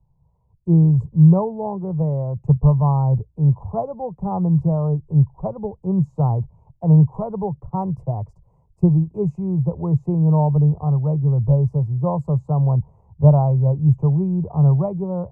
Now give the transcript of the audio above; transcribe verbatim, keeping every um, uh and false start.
is no longer there to provide incredible commentary, incredible insight, and incredible context to the issues that we're seeing in Albany on a regular basis. He's also someone that I uh, used to read on a regular